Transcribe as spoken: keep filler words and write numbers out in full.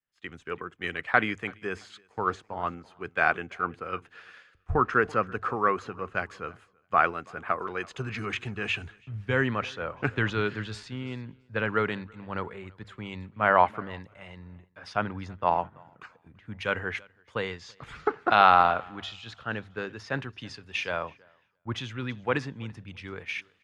Steven Spielberg's Munich. How do you think this corresponds with that in terms of portraits of the corrosive effects of violence and how it relates to the Jewish condition? Very much so. There's a there's a scene that I wrote in, in one oh eight between Meyer Offerman and uh, Simon Wiesenthal, who Judd Hirsch plays, uh, which is just kind of the, the centerpiece of the show, which is really, what does it mean to be Jewish?